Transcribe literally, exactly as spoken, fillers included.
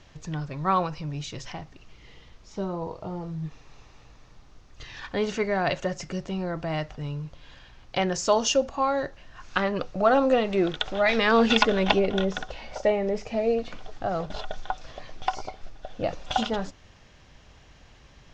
There's nothing wrong with him. He's just happy. So, um, I need to figure out if that's a good thing or a bad thing. And the social part, I'm, what I'm going to do, right now, he's going to get in this, stay in this cage. Oh, yeah, he's not.